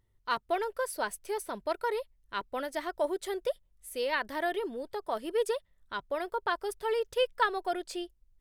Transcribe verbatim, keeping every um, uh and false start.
ଆପଣଙ୍କ ସ୍ୱାସ୍ଥ୍ୟ ସମ୍ପର୍କରେ ଆପଣ ଯାହା କହୁଛନ୍ତି, ସେ ଆଧାରରେ ମୁଁ ତ କହିବି ଯେ ଆପଣଙ୍କ ପାକସ୍ଥଳୀ ଠିକ୍ କାମ କରୁଛି।